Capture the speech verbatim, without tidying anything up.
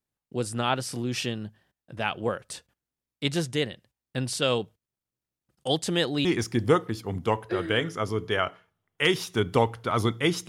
was not a solution that worked. It just didn't. And so ultimately... Es geht wirklich um Doktor Banks, also der echte Doktor, also ein echt